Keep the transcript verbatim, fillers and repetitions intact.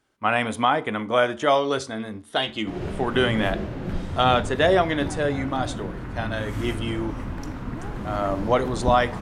My name is Mike, and I'm glad that y'all are listening, and thank you for doing that. Uh, today I'm going to tell you my story, kind of give you um, what it was like